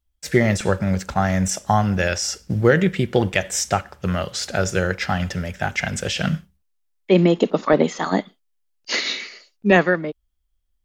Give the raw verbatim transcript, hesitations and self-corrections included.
experience working with clients on this, where do people get stuck the most as they're trying to make that transition? They make it before they sell it. Never make